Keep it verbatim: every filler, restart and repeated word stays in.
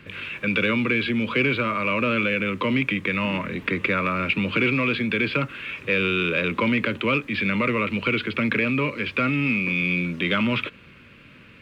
entre hombres y mujeres a, a la hora de leer el cómic, y que no que, que a las mujeres no les interesa el, el cómic actual, y sin embargo las mujeres que están creando están, digamos,